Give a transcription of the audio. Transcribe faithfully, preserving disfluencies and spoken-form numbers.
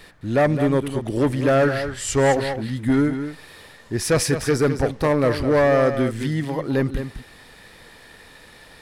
l'âme de notre gros village, Sorges, Ligueux. Et ça, c'est très important, la joie de vivre, l'implication.